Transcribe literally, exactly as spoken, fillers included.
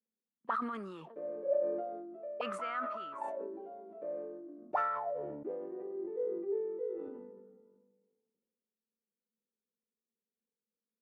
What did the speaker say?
Harmonier. Exam piece.